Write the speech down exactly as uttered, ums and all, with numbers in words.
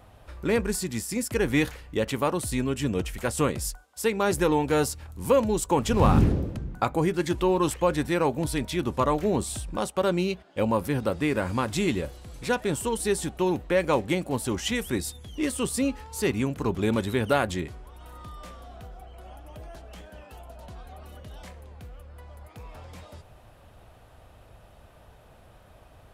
Lembre-se de se inscrever e ativar o sino de notificações. Sem mais delongas, vamos continuar! A corrida de touros pode ter algum sentido para alguns, mas para mim é uma verdadeira armadilha. Já pensou se esse touro pega alguém com seus chifres? Isso sim seria um problema de verdade.